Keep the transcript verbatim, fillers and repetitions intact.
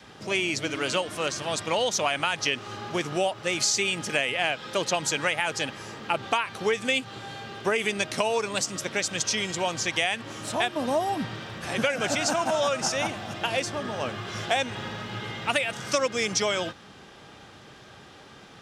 Pleased with the result, first and foremost, but also, I imagine, with what they've seen today. Uh, Phil Thompson, Ray Houghton are back with me, braving the cold and listening to the Christmas tunes once again. It's Home um, Alone. It very much is Home Alone, see? That is Home Alone. Um, I think a thoroughly enjoyable